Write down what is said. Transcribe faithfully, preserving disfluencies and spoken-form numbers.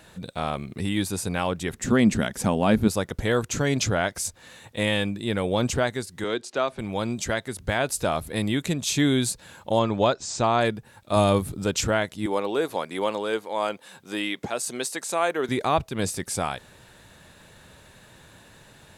Um, he used this analogy of train tracks, how life is like a pair of train tracks, and, you know, one track is good stuff and one track is bad stuff, and you can choose on what side of the track you want to live on. Do you want to live on the pessimistic side or the optimistic side?